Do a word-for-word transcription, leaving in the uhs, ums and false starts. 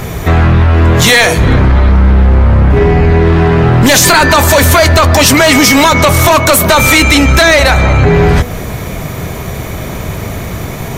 Yeah. Minha estrada foi feita com os mesmos motherfuckers da vida inteira.